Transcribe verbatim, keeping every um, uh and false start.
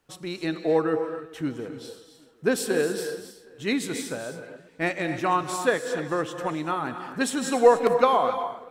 must be in order to this. This is, Jesus said, in John six and verse twenty-nine, this is the work of God,